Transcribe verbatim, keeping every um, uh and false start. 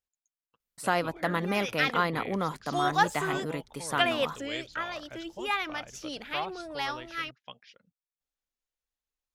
Saivat tämän melkein aina unohtamaan, mitä hän yritti sanoa.